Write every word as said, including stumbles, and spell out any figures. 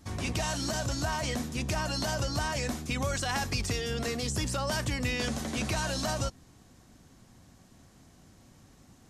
You gotta love a lion, you gotta love a lion. He roars a happy tune, then he sleeps all afternoon. You gotta love a